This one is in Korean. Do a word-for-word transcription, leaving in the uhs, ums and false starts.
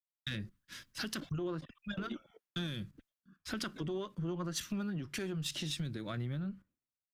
네. 살짝 부족하다 싶으면은 네. 살짝 부도, 부족하다 싶으면은 육회 좀 시키시면 되고 아니면은